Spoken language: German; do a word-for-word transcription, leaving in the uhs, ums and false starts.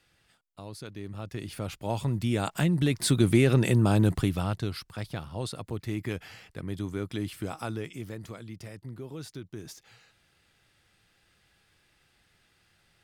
Außerdem hatte ich versprochen, dir Einblick zu gewähren in meine private Sprecher-Hausapotheke, damit du wirklich für alle Eventualitäten gerüstet bist.